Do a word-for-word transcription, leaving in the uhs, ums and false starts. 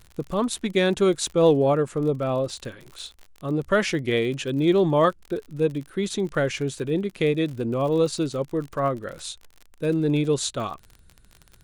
The pumps began to expel water from the ballast tanks. On the pressure gauge, a needle marked the, the decreasing pressures that indicated the Nautilus's upward progress. Then the needle stopped.